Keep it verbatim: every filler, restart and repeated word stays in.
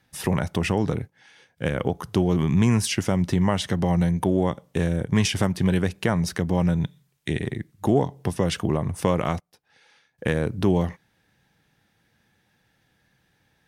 från ett års ålder. Eh, och då minst tjugofem timmar ska barnen gå, eh, minst tjugofem timmar i veckan ska barnen eh, gå på förskolan för att eh, då